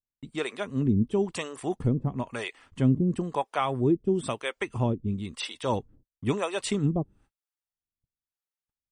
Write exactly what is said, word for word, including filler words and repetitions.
二零一五年遭政府強拆落嚟，象徵中國教會遭受嘅迫害仍然持續。擁有一千五百